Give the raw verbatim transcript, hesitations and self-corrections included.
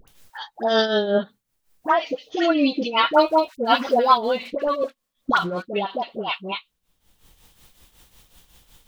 เออ ไม่ ที่มันมีจริงนะ ต้อง ต้องเชื้อ เชื้อเราเว้ย ที่ต้องขับรถไปรับแปลก ๆ เงี้ย